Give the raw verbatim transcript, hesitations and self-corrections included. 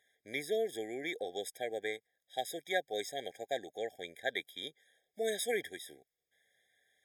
নিজৰ জৰুৰী অৱস্থাৰ বাবে সাঁচতীয়া পইচা নথকা লোকৰ সংখ্যা দেখি মই আচৰিত হৈছোঁ।